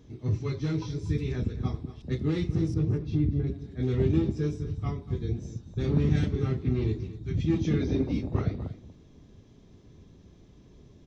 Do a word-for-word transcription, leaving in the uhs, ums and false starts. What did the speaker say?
of what Junction City has accomplished. A great sense of achievement and a renewed sense of confidence that we have in our community. The future is indeed bright.